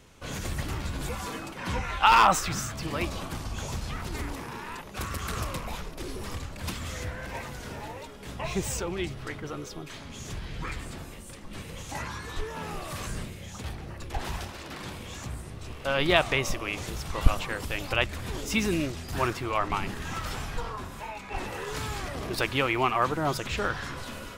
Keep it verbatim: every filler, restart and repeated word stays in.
Ah, it's too, it's too late. So many breakers on this one. Uh, yeah, basically, this profile share thing. But I, season one and two are mine. It was like, yo, you want Arbiter? I was like, sure.